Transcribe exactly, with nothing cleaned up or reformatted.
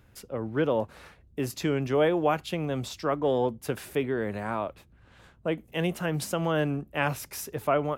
a riddle is to enjoy watching them struggle to figure it out. Like anytime someone asks if I want